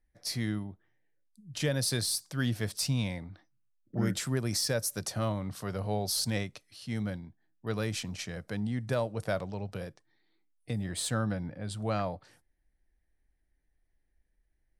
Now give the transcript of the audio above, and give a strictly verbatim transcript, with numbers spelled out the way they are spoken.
to Genesis three fifteen, which mm. really sets the tone for the whole snake-human relationship. And you dealt with that a little bit in your sermon as well.